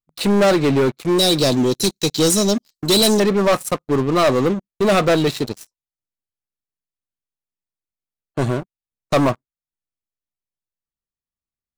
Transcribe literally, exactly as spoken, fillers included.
kimler geliyor, kimler gelmiyor tek tek yazalım. Gelenleri bir WhatsApp grubuna alalım. Yine haberleşiriz. Hı hı. Tamam.